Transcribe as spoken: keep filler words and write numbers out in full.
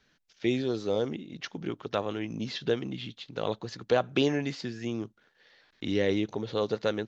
fez o exame e descobriu que eu tava no início da meningite. Então ela conseguiu pegar bem no iniciozinho. E aí começou a dar o tratamento